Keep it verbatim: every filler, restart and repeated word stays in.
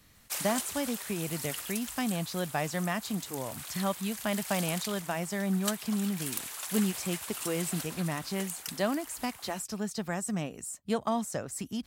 That's why they created their free financial advisor matching tool to help you find a financial advisor in your community. When you take the quiz and get your matches, don't expect just a list of resumes. You'll also see each